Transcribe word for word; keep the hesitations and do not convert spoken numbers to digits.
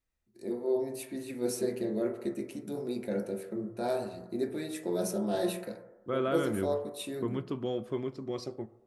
Eu vou me despedir de você aqui agora porque tem que ir dormir, cara. Tá ficando tarde. E depois a gente conversa mais, cara. Foi Vai um lá, meu prazer falar amigo. Foi contigo. muito bom, foi muito bom essa conversa.